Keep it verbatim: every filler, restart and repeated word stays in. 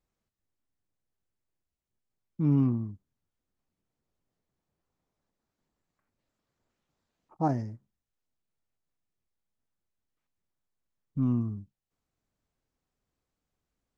うん。はい。うん。